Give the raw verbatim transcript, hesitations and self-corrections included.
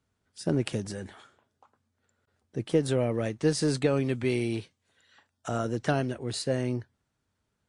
Send the kids in. The kids are all right. This is going to be uh, the time that we're saying